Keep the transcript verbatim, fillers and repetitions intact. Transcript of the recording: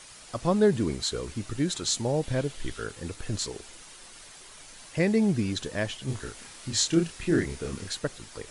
Upon their doing so, he produced a small pad of paper and a pencil. Handing these to Ashton-Kirk, he stood peering at them expectantly.